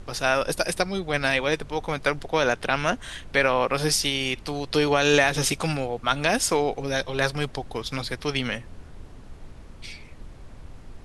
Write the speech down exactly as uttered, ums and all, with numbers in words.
O sea, está, está muy buena. Igual te puedo comentar un poco de la trama, pero no sé si tú, tú igual le haces así como mangas o, o, le o le das muy pocos. No sé, tú dime.